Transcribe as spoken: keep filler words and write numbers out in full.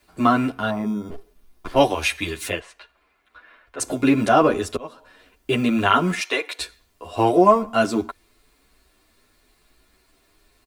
man ein Horrorspielfest. Das Problem dabei ist doch, in dem Namen steckt Horror, also